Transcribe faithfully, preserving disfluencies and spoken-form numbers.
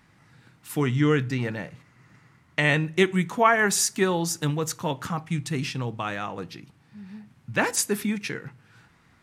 for your D N A. And it requires skills in what's called computational biology. Mm-hmm. That's the future.